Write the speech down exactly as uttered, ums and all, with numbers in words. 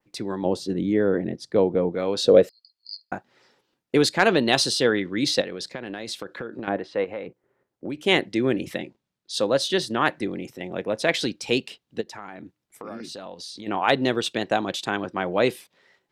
tour most of the year, and it's go, go, go. So I, th- uh, it was kind of a necessary reset. It was kind of nice for Kurt and I to say, hey, we can't do anything. So let's just not do anything. Like, let's actually take the time for mm. ourselves. You know, I'd never spent that much time with my wife